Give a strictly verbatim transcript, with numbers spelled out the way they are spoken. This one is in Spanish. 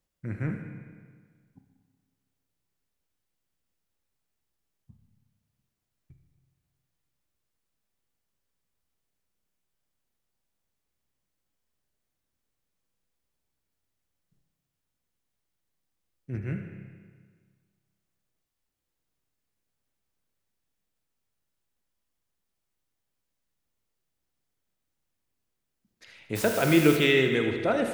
Ujú. Ujú. Exacto. A mí lo que me gustaba de